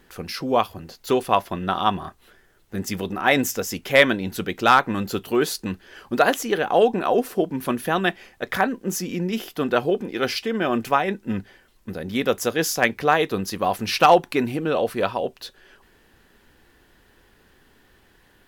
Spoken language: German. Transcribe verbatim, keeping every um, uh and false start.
von Schuach und Zophar von Naama. Denn sie wurden eins, dass sie kämen, ihn zu beklagen und zu trösten. Und als sie ihre Augen aufhoben von ferne, erkannten sie ihn nicht und erhoben ihre Stimme und weinten. Und ein jeder zerriss sein Kleid, und sie warfen Staub gen Himmel auf ihr Haupt.